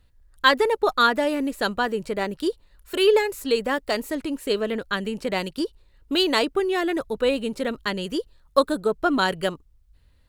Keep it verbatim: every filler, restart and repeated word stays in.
అదనపు ఆదాయాన్ని సంపాదించడానికి, ఫ్రీలాన్స్ లేదా కన్సల్టింగ్ సేవలను అందించడానికి మీ నైపుణ్యాలను ఉపయోగించడం అనేది ఒక గొప్ప మార్గం.